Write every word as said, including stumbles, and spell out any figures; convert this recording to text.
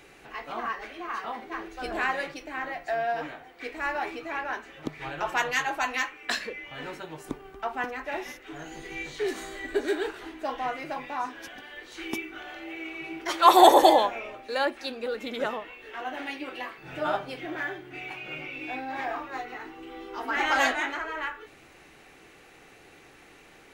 อธิษฐานอธิษฐานอธิษฐานคิดท่าด้วยคิดท่าด้วยเออคิดท่าก่อนคิดท่าก่อนเอาฟันงัดเอาฟันงัดขอให้โลกสงบสุขเอาฟันงัดด้วยส่งต่อสิส่งต่อโอ้เลิกกินกันเลยทีเดียวเอาแล้วทำไมหยุดล่ะโจ้หยิบขึ้นมาเออเอาอะไรเนี่ยเอาไม้เปิดน่ารัก